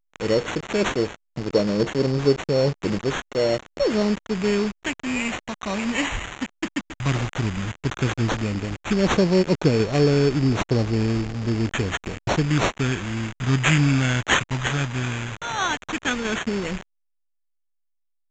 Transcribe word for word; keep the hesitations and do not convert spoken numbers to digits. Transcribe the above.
Recypety. Zganiły muzykę, filmówkę. W porządku był. Taki spokojny. Bardzo trudny, pod każdym względem. Finansowo okej, okay, ale inne sprawy były ciężkie. Osobiste i rodzinne, pogrzeby. A, ciekawe jak nie.